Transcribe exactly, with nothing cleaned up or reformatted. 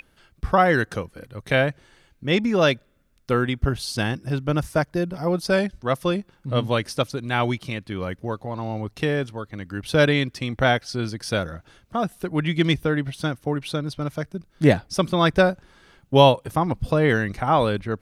prior to COVID, okay? Maybe like thirty percent has been affected, I would say, roughly, mm-hmm. of like stuff that now we can't do, like work one-on-one with kids, work in a group setting, team practices, et cetera. Probably, th- would you give me thirty percent, forty percent has been affected? Yeah. Something like that? Well, if I'm a player in college or